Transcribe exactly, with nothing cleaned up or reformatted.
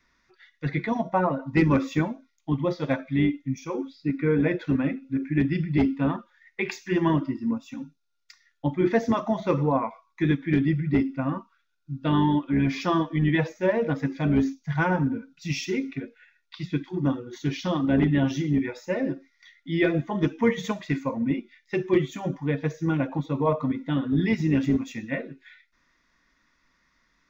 Parce que quand on parle d'émotion, on doit se rappeler une chose, c'est que l'être humain, depuis le début des temps, expérimente les émotions. On peut facilement concevoir que depuis le début des temps, dans le champ universel, dans cette fameuse trame psychique qui se trouve dans ce champ, dans l'énergie universelle, il y a une forme de pollution qui s'est formée. Cette pollution, on pourrait facilement la concevoir comme étant les énergies émotionnelles.